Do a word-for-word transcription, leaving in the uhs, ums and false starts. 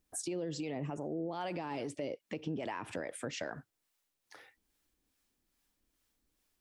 Steelers unit has a lot of guys that that can get after it for sure.